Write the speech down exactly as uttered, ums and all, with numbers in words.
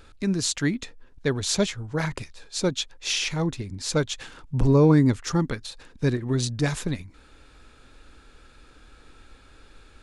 In the street there was such a racket, such shouting, such blowing of trumpets, that it was deafening.